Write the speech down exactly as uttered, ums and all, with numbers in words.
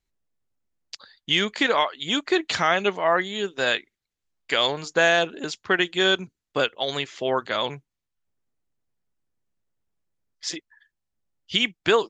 You could ar- you could kind of argue that Gon's dad is pretty good, but only for Gon. See, he built